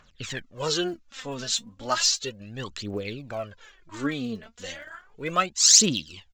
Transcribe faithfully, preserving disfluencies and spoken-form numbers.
If it wasn't for this blasted Milky Way gone green up there, we might see